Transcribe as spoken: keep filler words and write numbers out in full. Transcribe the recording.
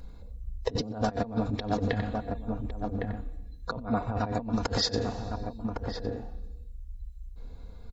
thì chúng ta phải có mặt một trăm phần trăm, có mặt phải có mặt thực sự, có mặt thực sự.